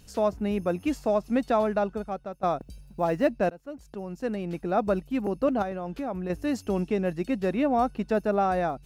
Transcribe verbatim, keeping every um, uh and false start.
Sauce नहीं बल्कि sauce में चावल डालकर खाता था। वाइजैक दरअसल स्टोन से नहीं निकला बल्कि वो तो डायनोंग के हमले से स्टोन की एनर्जी के जरिए वहाँ खींचा चला आया।